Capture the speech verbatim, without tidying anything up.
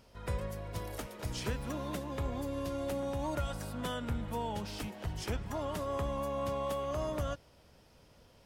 چه دور از من باشی چه با